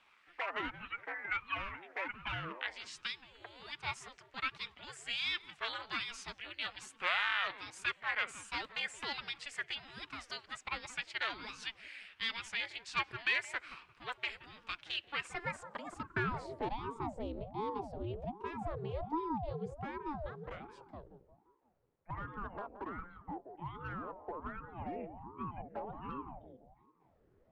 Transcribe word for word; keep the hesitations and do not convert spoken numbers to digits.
A gente tem muito assunto por aqui, inclusive, falando aí sobre união estável, separação, pensão alimentícia, tem muitas dúvidas para você tirar hoje. E mas aí a gente já começa com uma pergunta aqui: quais são as principais diferenças, Emerson, entre casamento e união estável na prática?